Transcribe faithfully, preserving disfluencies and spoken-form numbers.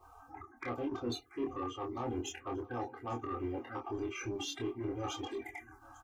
Gaventa's papers are managed by the Belk Library at Appalachian State University.